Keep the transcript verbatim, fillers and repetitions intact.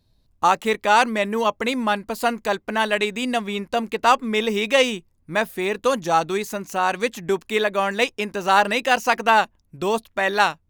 ਆਖ਼ਿਰਕਾਰ ਮੈਨੂੰ ਆਪਣੀ ਮਨਪਸੰਦ ਕਲਪਨਾ ਲੜੀ ਦੀ ਨਵੀਨਤਮ ਕਿਤਾਬ ਮਿਲ ਹੀ ਗਈ ਮੈਂ ਫਿਰ ਤੋਂ ਜਾਦੂਈ ਸੰਸਾਰ ਵਿੱਚ ਡੁੱਬਕੀ ਲਗਾਉਣ ਲਈ ਇੰਤਜ਼ਾਰ ਨਹੀਂ ਕਰ ਸਕਦਾ ਦੋਸਤ ਪਹਿਲਾ